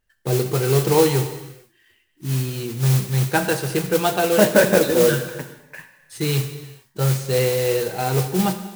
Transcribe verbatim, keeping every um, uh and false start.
por, por el otro hoyo. Y me, me encanta eso, siempre mata a los Sí, entonces a los Pumas